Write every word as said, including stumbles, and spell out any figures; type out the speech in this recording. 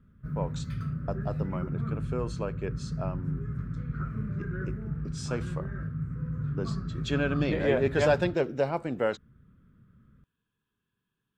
box at, at the moment. It kind of feels like it's um, it, it, it's safer. There's, do you know what I mean? Yeah, yeah, because yeah. I think that there have been various